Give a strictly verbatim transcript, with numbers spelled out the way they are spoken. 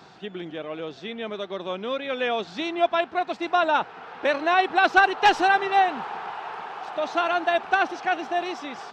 Χίμπλιγκερ, ο Λεοζίνιο με τον Κορδονούρη. Ο Λεοζίνιο πάει πρώτο στην μπάλα. Περνάει, πλασάρει τέσσερα μηδέν. Στο σαράντα επτά στις καθυστερήσεις.